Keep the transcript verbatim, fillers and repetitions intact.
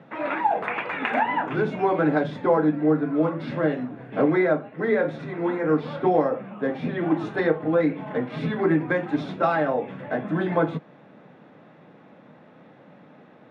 This woman has started more than one trend, and we have we have seen we at her store that she would stay up late and she would invent a style, and three months